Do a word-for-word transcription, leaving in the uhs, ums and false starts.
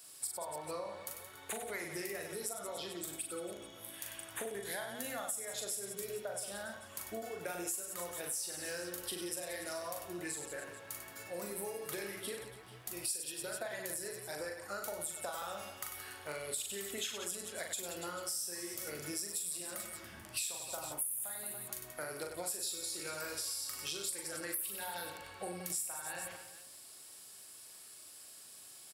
sport-là pour aider à désengorger les hôpitaux, pour les ramener en C H S L D les patients ou dans les sites non traditionnels, qui est des arénas ou des hôtels. Au niveau de l'équipe, il s'agit d'un paramédic avec un conducteur. Euh, ce qui a été choisi actuellement, c'est euh, des étudiants qui sont en fin euh, de processus. Il leur reste juste l'examen final au ministère.